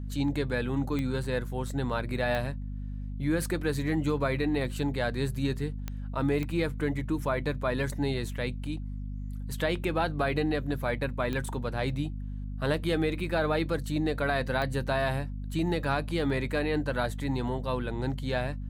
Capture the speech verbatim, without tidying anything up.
چین کے بیلون کو U S air force نے مار گرایا ہے۔ یو ایس کے پریزیڈنٹ جو بائیڈن نے ایکشن کے آدیش دیے تھے۔ امریکی F twenty two fighter pilots نے یہ اسٹرائک کی۔ اسٹرائک کے بعد بائیڈن نے اپنے فائٹر پائلٹس کو بدھائی دی۔ حالانکہ امریکی کارروائی پر چین نے کڑا اعتراض جتایا ہے۔ چین نے کہا کہ امریکہ نے انترراشٹریہ نیاموں کا النگھن کیا ہے